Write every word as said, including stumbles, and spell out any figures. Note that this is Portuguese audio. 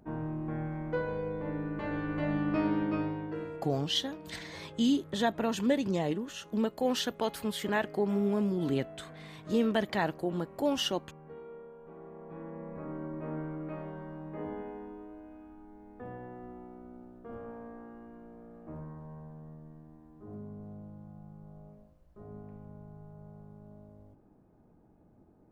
Concha. E já para os marinheiros, uma concha pode funcionar como um amuleto. E embarcar com uma concha ou